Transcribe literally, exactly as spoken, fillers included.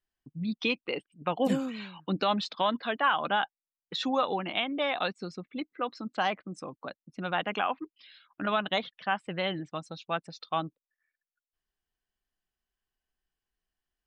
wie geht das? Warum? Ja. Und da am Strand halt auch, oder? Schuhe ohne Ende, also so Flipflops und zeigt und so. Gut, dann sind wir weitergelaufen und da waren recht krasse Wellen, es war so ein schwarzer Strand.